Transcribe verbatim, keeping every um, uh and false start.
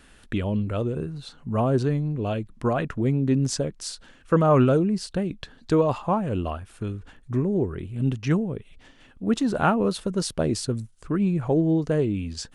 beyond others, rising like bright-winged insects from our lowly state to a higher life of glory and joy, which is ours for the space of three whole days,